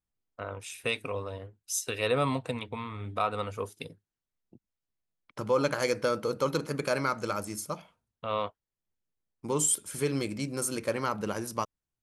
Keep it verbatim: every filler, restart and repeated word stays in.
انا مش فاكر والله يعني، بس غالبا ممكن يكون بعد ما انا شفت يعني. طب اقول لك على حاجه، انت انت أنت قلت بتحب كريم عبد العزيز صح؟ اه. بص، في فيلم جديد نزل لكريم عبد العزيز بعد